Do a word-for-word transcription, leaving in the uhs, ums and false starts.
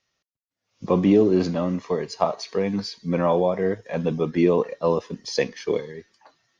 Mobile is known for its hot springs, mineral water, and the Mobile Elephant Sanctuary.